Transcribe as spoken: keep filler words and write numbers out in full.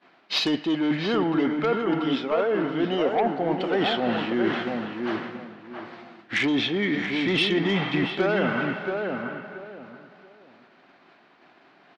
C'était le lieu où le peuple d'Israël venait rencontrer son Dieu. Jésus, Fils unique du Père,